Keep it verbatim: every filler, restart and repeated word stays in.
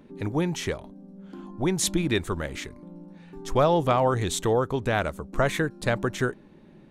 and wind chill, wind speed information, twelve hour historical data for pressure, temperature,